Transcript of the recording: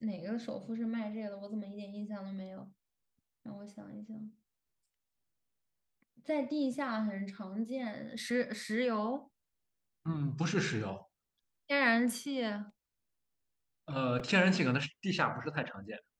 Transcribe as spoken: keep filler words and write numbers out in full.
哪个首付是卖这个的？我怎么一点印象都没有？让我想一想，在地下很常见，石石油、嗯，不是石油，天然气，呃，天然气可能是地下不是太常见。